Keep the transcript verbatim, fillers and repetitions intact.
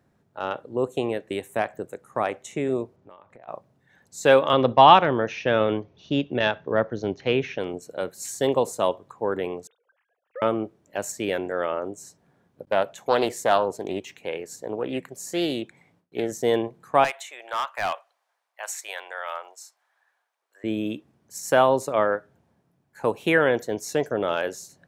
uh, looking at the effect of the C R Y two knockout. So on the bottom are shown heat map representations of single cell recordings from S C N neurons, about twenty cells in each case. And what you can see is in C R Y two knockout S C N neurons, the cells are coherent and synchronized